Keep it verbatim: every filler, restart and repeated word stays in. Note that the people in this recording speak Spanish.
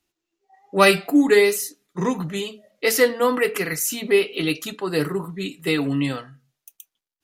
Guaycurúes Rugby es el nombre que recibe el equipo de rugby de Unión.